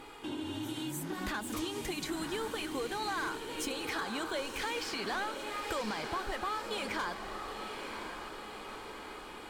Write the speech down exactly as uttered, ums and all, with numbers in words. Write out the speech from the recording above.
塔斯汀推出优惠活动啦！权益卡优惠开始啦！购买八块八月卡。